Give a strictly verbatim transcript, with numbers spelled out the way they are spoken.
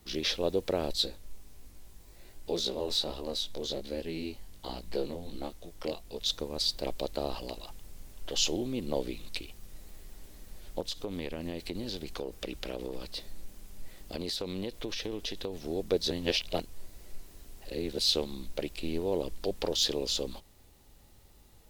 Vyšla do práce. Ozval sa hlas spoza dverí a dnu nakukla Ocková strapatá hlava. To sú mi novinky. Ocko mi raňajky nezvykol pripravovať. Ani som netušil, či to vôbec neštan. Hej, som prikývol a poprosil som.